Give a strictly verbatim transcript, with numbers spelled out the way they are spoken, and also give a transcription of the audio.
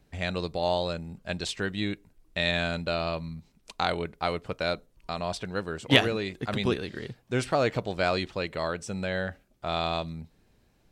handle the ball and, and distribute. And um, I would I would put that on Austin Rivers. Or yeah, really, I completely I mean, agree. There's probably a couple value play guards in there. Um,